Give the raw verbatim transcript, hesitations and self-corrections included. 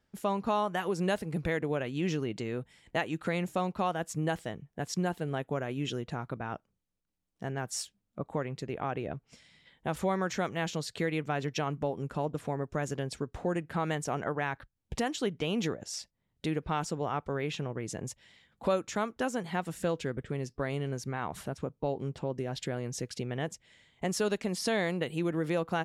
phone call, that was nothing compared to what I usually do. That Ukraine phone call, that's nothing. That's nothing like what I usually talk about. And that's according to the audio. Now, former Trump National Security Advisor John Bolton called the former president's reported comments on Iraq potentially dangerous due to possible operational reasons. Quote, Trump doesn't have a filter between his brain and his mouth. That's what Bolton told the Australian sixty minutes. And so the concern that he would reveal class